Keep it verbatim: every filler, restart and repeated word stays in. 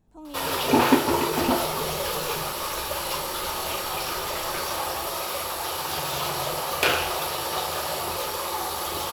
พรุ่งนี้